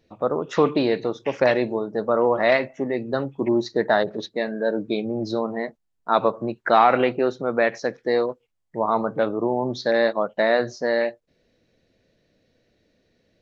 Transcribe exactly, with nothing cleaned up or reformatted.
पर वो छोटी है तो उसको फेरी बोलते हैं, पर वो है एक्चुअली एकदम क्रूज के टाइप। उसके अंदर गेमिंग जोन है, आप अपनी कार लेके उसमें बैठ सकते हो। वहाँ मतलब रूम्स है, होटल्स है।